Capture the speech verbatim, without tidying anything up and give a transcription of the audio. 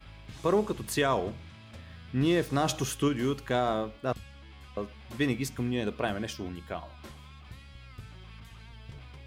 Първо като цяло, ние в нашото студио така, да, винаги искам ние да правим нещо уникално.